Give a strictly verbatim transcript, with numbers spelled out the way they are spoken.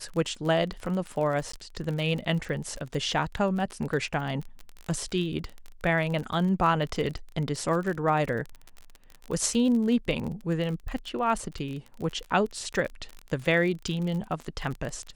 which led from the forest to the main entrance of the Chateau Metzengerstein, a steed, bearing an unbonneted and disordered rider, was seen leaping with an impetuosity which outstripped the very demon of the tempest.